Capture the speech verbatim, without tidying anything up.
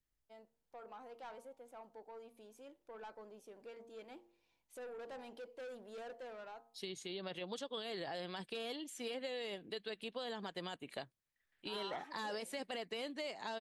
Por más de que a veces te sea un poco difícil por la condición que él tiene, seguro también que te divierte, ¿verdad? Sí, sí, yo me río mucho con él. Además que él sí es de, de tu equipo de las matemáticas. Y él Ah, a veces pretende, a